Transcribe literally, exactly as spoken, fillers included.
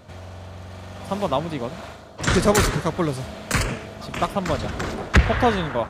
삼 번 나무 뒤거든? 걔 잡아줄게 각 벌려서. 집 딱 삼 번이야. 폭 터지는 거